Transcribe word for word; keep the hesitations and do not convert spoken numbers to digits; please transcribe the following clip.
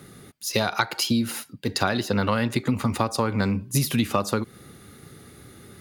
sehr aktiv beteiligt an der Neuentwicklung von Fahrzeugen, dann siehst du die Fahrzeuge